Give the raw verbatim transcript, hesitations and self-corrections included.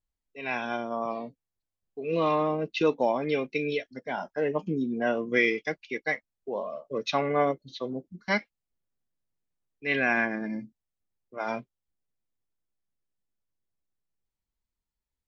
nên là ờ, cũng ờ, chưa có nhiều kinh nghiệm với cả các cái góc nhìn là về các khía cạnh của ở trong ờ, cuộc sống nó cũng khác, nên là và